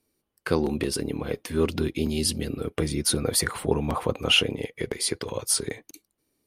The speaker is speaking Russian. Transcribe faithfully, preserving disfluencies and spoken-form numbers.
Колумбия занимает твердую и неизменную позицию на всех форумах в отношении этой ситуации.